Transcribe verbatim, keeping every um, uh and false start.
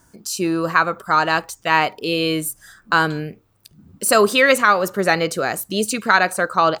to have a product that is um, – so here is how it was presented to us. These two products are called